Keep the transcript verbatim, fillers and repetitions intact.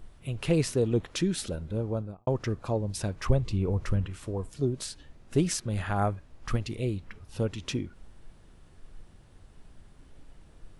In case they look too slender when the outer columns have twenty or twenty-four flutes, these may have twenty-eight or thirty-two.